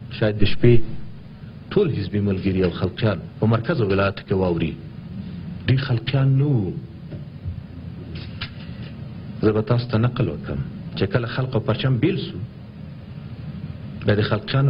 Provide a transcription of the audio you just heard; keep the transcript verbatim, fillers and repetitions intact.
شاید د شپې ټول حزبي ملګري او خلقیان په مرکز او ولایاتو کې واوري. ډېر خلقیان نه وو. زه به تاسو ته نقل وکړم چې کله خلق او پرچم بیل سو بیا د خلقیانو